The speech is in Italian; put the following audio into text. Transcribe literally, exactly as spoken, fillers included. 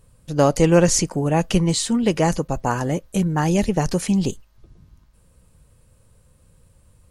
Il sacerdote lo rassicura che nessun legato papale è mai arrivato fin lì.